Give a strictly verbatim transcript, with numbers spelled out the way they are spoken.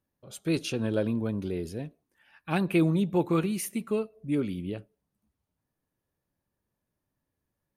Specie nella lingua inglese, anche un ipocoristico di Olivia.